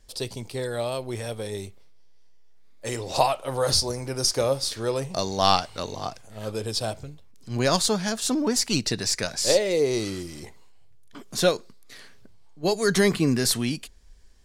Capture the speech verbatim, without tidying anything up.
taken care of. We have a a lot of wrestling to discuss, really. A lot, a lot. Uh, that has happened. We also have some whiskey to discuss. Hey! So, what we're drinking this week